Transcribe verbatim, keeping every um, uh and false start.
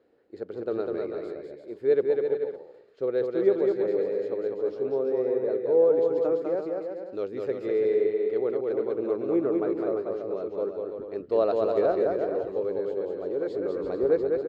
y se presentan unas medidas. Incidiré poco. Sobre el estudio, pues, eh, sobre el consumo de, de alcohol y sustancias, nos dice que, que bueno, tenemos muy normalizado el consumo de alcohol en toda la sociedad, ya no los jóvenes o los mayores, sino los mayores,